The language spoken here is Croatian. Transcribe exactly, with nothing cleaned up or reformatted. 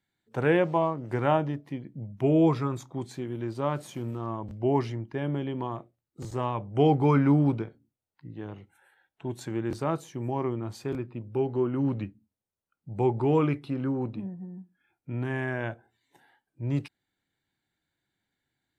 Treba graditi božansku civilizaciju na Božjim temeljima za bogoljude. Jer tu civilizaciju moraju naseliti bogoljudi. Bogoliki ljudi. Mm-hmm. Ne nič